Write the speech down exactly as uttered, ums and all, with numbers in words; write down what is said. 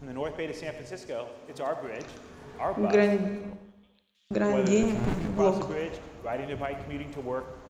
From the North Bay to San Francisco, it's our bridge, our bus. Grandinho. Whether it's cross the bridge, riding a bike, commuting to work,